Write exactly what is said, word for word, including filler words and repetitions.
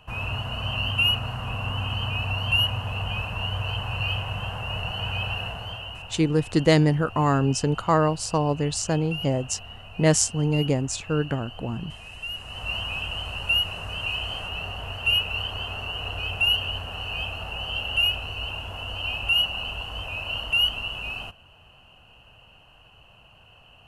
She lifted them in her arms, and Carl saw their sunny heads nestling against her dark one.